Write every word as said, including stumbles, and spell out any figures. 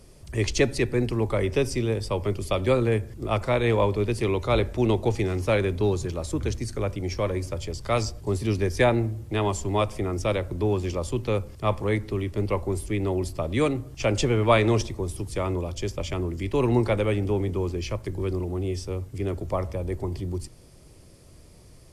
excepție pentru localitățile sau pentru stadioanele la care autoritățile locale pun o cofinanțare de douăzeci la sută. Știți că la Timișoara există acest caz. Consiliul Județean ne-am asumat finanțarea cu douăzeci la sută a proiectului pentru a construi noul stadion și a începe pe banii noștri construcția anul acesta și anul viitor, urmând ca de-abia din două mii douăzeci și șapte Guvernul României să vină cu partea de contribuție.